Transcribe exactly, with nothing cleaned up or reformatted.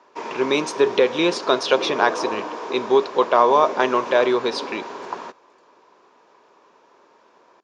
remains the deadliest construction accident in both Ottawa and Ontario history.